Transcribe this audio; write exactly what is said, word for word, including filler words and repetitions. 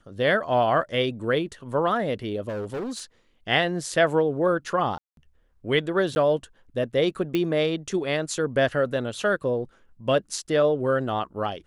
There are a great variety of ovals, and several were tried, with the result that they could be made to answer better than a circle, but still were not right.